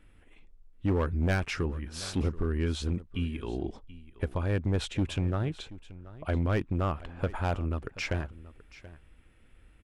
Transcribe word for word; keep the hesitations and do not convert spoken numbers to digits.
You are naturally slippery as an eel. If I had missed you tonight, I might not have had another chance.